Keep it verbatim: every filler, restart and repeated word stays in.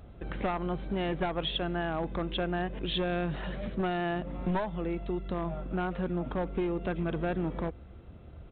slávnostne završené a ukončené, že sme mohli túto nádhernú kópiu, takmer vernú kópiu